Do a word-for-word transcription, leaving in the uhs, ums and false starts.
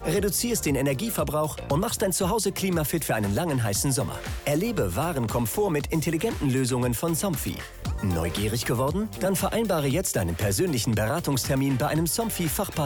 reduzierst den Energieverbrauch und machst dein Zuhause klimafit für einen langen, heißen Sommer. Erlebe wahren Komfort mit intelligenten Lösungen von Somfy. Neugierig geworden? Dann vereinbare jetzt einen persönlichen Beratungstermin bei einem Somfy-Fachpartner.